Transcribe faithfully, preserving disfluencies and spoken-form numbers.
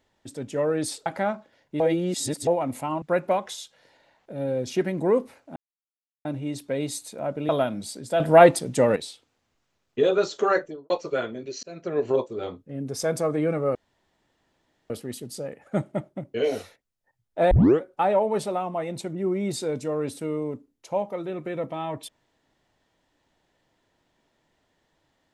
Mister Joris Aka. He's C E O and founder Breadbox uh, Shipping Group, and he's based, I believe, in the Netherlands. Is that right, Joris? Yeah, that's correct. In Rotterdam, in the center of Rotterdam. In the center of the universe, we should say. Yeah. Uh, I always allow my interviewees, uh, Joris, to talk a little bit about